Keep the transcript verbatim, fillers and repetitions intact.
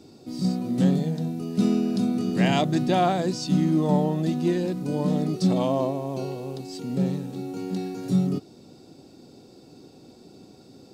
Man, grab the dice, you only get one toss, man.